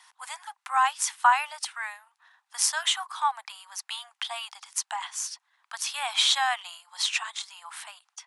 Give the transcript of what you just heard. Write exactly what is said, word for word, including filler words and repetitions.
Within the bright, firelit room, the social comedy was being played at its best, but here surely was tragedy or fate.